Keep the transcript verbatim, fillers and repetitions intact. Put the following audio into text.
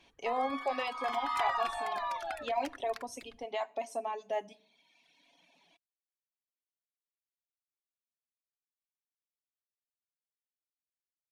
Eu amo quando eu entro numa casa assim, e ao entrar eu consigo entender a personalidade.